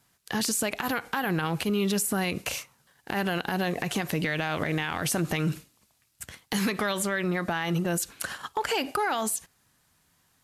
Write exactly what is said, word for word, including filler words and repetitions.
I was just like, I don't, I don't know. Can you just like, I don't, I don't, I can't figure it out right now or something. And the girls were nearby and he goes, okay, girls,